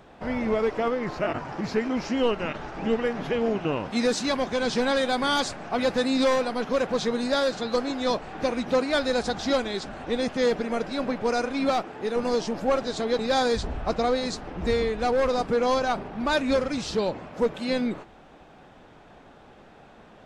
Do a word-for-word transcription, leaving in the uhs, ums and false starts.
Arriba de cabeza y se ilusiona. Ñublense uno. Y decíamos que Nacional era más, había tenido las mejores posibilidades, el dominio territorial de las acciones en este primer tiempo y por arriba era uno de sus fuertes habilidades a través de la borda, pero ahora Mario Rizzo fue quien